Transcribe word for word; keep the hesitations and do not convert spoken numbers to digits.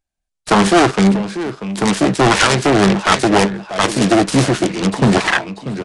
总是很总是很总是就是当这个人把这个把自己这个技术水平控制好，控制